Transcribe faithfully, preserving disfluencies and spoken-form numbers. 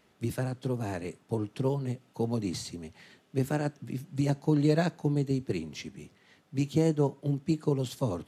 vi farà trovare poltrone comodissime, vi, farà, vi, vi accoglierà come dei principi. Vi chiedo un piccolo sforzo.